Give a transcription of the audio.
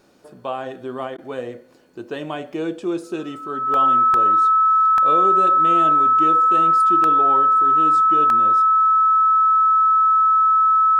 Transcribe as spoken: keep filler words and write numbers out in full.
by the right way, that they might go to a city for a dwelling place. Oh, that man would give thanks to the Lord for his goodness,